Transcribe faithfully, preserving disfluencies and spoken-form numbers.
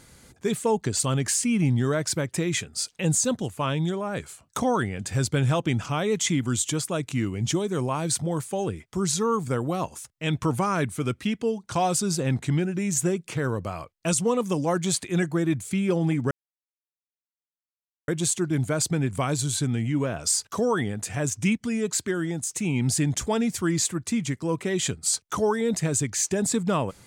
They focus on exceeding your expectations and simplifying your life. Corient has been helping high achievers just like you enjoy their lives more fully, preserve their wealth, and provide for the people, causes, and communities they care about. As one of the largest integrated fee-only registered investment advisors in the U S, Corient has deeply experienced teams in twenty-three strategic locations. Corient has extensive knowledge